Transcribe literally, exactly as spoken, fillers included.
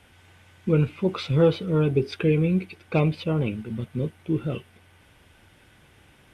When Fox hears a rabbit screaming, it comes running, but not to help.